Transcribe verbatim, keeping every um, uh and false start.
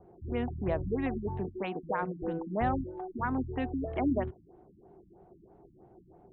via w w w punt tweede kamer punt n l, namenstukken en wet.